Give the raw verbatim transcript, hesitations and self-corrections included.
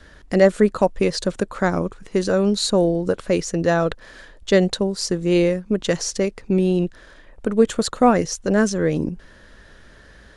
and every copyist of the crowd with his own soul that face endowed, gentle, severe, majestic, mean, but which was Christ the Nazarene.